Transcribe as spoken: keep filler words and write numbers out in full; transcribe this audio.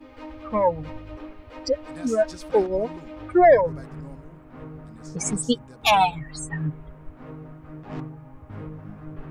Home. Just for home. This is the air sound.